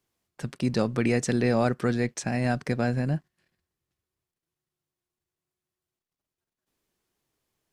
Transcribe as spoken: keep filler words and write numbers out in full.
सबकी जॉब बढ़िया चल रही है और प्रोजेक्ट्स आए हैं आपके पास, है ना?